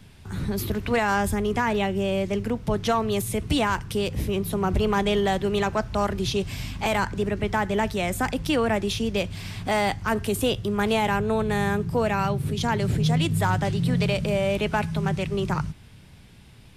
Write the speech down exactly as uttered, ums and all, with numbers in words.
struttura sanitaria che del gruppo Giomi S P A, che insomma prima del duemilaquattordici era di proprietà della Chiesa e che ora decide, eh, anche se in maniera non ancora ufficiale ufficializzata, di chiudere eh, il reparto maternità.